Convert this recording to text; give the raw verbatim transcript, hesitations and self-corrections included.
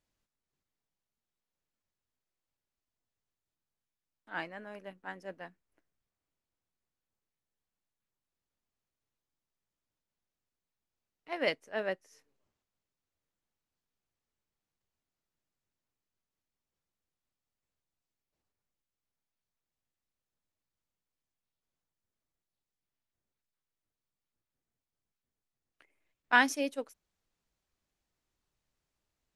Aynen öyle bence de. Evet, evet. Ben şeyi çok